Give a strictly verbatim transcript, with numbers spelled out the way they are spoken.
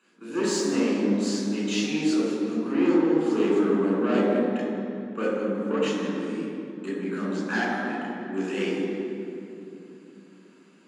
This names a cheese of agreeable flavor when ripened, but unfortunately it becomes acrid with age.